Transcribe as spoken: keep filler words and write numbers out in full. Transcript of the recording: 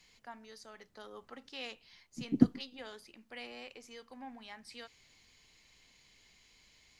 Cambio, sobre todo porque siento que yo siempre he sido como muy ansiosa